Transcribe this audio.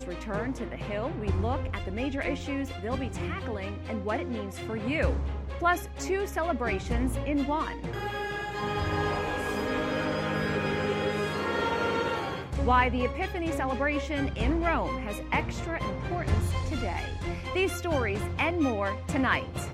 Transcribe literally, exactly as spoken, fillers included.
Return to The Hill, we look at the major issues they'll be tackling and what it means for you. Plus, two celebrations in one. Why the Epiphany celebration in Rome has extra importance today. These stories and more tonight.